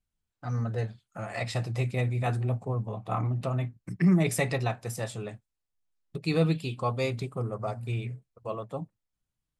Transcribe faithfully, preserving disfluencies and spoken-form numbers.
আমাদের আহ, একসাথে থেকে আর কি কাজগুলো করব। তো আমি তো অনেক এক্সাইটেড লাগতেছে আসলে। তো কিভাবে কি কবে ঠিক করলো বা কি, বলো তো।